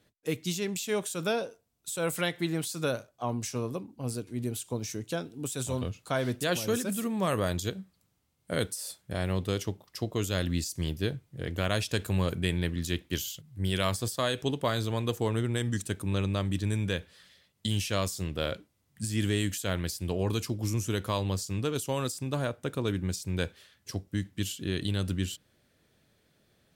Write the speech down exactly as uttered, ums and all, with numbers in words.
Ekleyeceğim bir şey yoksa da Sir Frank Williams'ı da almış olalım. Hazır Williams konuşuyorken bu sezon Olur. kaybettik ya maalesef. Şöyle bir durum var bence. Evet, yani o da çok çok özel bir ismiydi. E, garaj takımı denilebilecek bir mirasa sahip olup aynı zamanda Formula bir'in en büyük takımlarından birinin de inşasında, zirveye yükselmesinde, orada çok uzun süre kalmasında ve sonrasında hayatta kalabilmesinde çok büyük bir e, inadı, bir